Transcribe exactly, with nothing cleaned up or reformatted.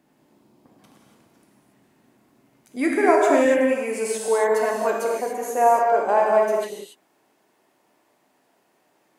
You could alternatively use a square template to cut this out, but I like to just